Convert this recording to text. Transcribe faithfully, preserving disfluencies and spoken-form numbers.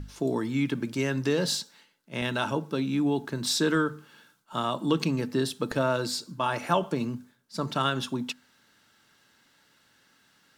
for you to begin this, and I hope that you will consider uh, looking at this, because by helping, sometimes we